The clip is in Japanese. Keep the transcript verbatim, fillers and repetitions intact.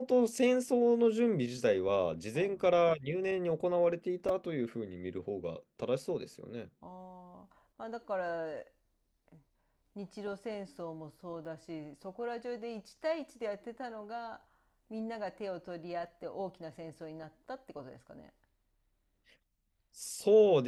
と戦争の準備自体は事前から入念に行われていたというふうに見る方が正しそうですよね。ああ、まあ、だから日露戦争もそうだし、そこら中でいち対いちでやってたのがみんなが手を取り合って大きな戦争になったってことですかね。そう